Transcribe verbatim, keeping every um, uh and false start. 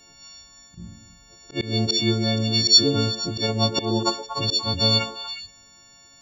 Превентивная медицина, дерматолог, косметолог.